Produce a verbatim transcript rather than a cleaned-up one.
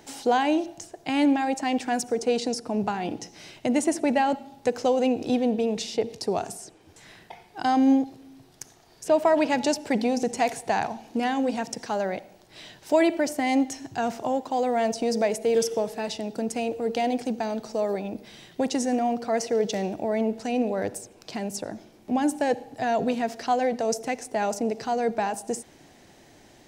flight and maritime transportations combined. And this is without the clothing even being shipped to us. Um, so far, we have just produced the textile. Now we have to color it. forty percent of all colorants used by Status Quo Fashion contain organically bound chlorine, which is a known carcinogen, or in plain words, cancer. Once that uh, we have colored those textiles in the color baths, this